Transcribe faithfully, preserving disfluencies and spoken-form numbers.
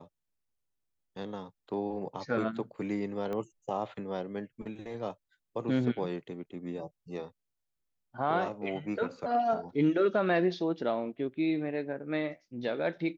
है ना। तो अच्छा। आपको एक तो खुली इन्वायरमेंट, साफ इन्वायरमेंट मिलेगा, और हम्म उससे हम्म। पॉजिटिविटी भी आती है। तो हाँ, आप वो भी इंडोर कर सकते का हो। इंडोर का मैं भी सोच रहा हूँ, क्योंकि मेरे घर में जगह ठीक